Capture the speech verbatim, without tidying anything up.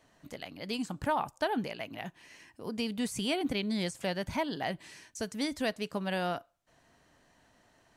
inte längre. Det är ingen som pratar om det längre. Och det, du ser inte det i nyhetsflödet heller. Så att vi tror att vi kommer att